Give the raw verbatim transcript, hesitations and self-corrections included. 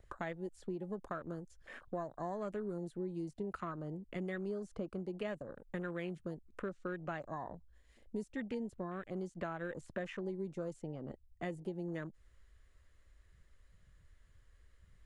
private suite of apartments, while all other rooms were used in common and their meals taken together, an arrangement preferred by all. Mister Dinsmore and his daughter especially rejoicing in it, as giving them